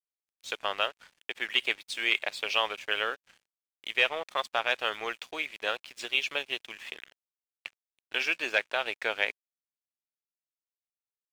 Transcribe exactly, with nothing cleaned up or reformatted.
Cependant, le public habitué à ce genre de thriller y verront transparaître un moule trop évident qui dirige malgré tout le film. Le jeu des acteurs est correct,